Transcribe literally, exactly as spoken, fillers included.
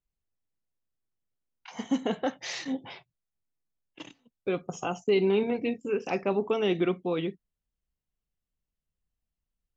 Pero pasaste, no inventes, acabó con el grupo. Yo,